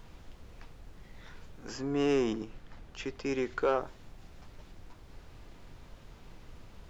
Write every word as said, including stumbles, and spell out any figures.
змеи четыре ка